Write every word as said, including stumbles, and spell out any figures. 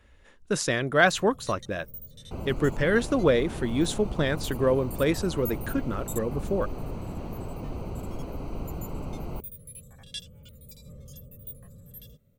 The sandgrass works like that. It prepares the way for useful plants to grow in places where they could not grow before.